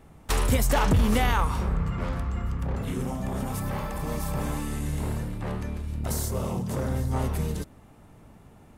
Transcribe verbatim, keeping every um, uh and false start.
Can't stop me now. You don't wanna fuck with me. A slow burn like a